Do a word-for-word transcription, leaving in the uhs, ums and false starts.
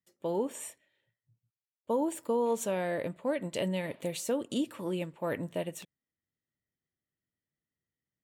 both both goals are important, and they're they're so equally important that it's